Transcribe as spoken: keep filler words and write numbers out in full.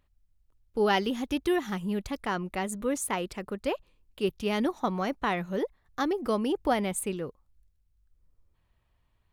পোৱালি হাতীটোৰ হাঁহি উঠা কাম কাজবোৰ চাই থাকোঁতে কেতিয়ানো সময় পাৰ হ'ল আমি গমেই পোৱা নাছিলোঁ।